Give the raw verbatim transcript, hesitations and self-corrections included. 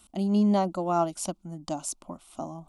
and he need not go out except in the dusk, poor fellow.